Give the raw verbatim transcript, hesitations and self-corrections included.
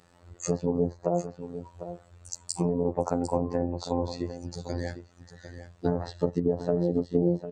Facebook Staff ini merupakan konten solusi untuk kalian. Nah, seperti biasanya di sini